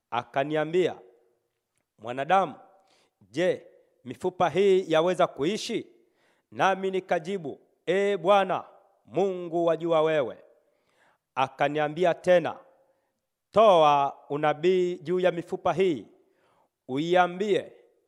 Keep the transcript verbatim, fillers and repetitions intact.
Akaniambia, mwanadamu, je, mifupa hii yaweza kuishi? Nami nikajibu, e Bwana, Mungu wajua wewe. Akaniambia tena, toa unabii juu ya mifupa hii, uiambie